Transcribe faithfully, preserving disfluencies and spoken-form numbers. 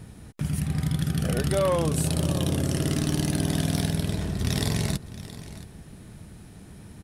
There it goes.